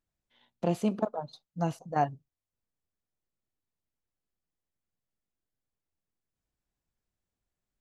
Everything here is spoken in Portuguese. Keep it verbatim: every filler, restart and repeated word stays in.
Para cima e para baixo, na cidade.